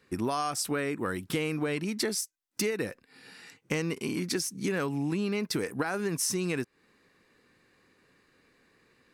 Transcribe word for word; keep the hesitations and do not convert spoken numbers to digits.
he lost weight, where he gained weight. He just did it. And you just, you know, lean into it rather than seeing it as